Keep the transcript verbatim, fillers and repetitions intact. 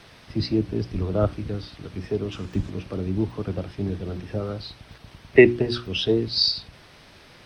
diecisiete, estilográficas, lapiceros, artículos para dibujo, reparaciones garantizadas, Pepes, Josés,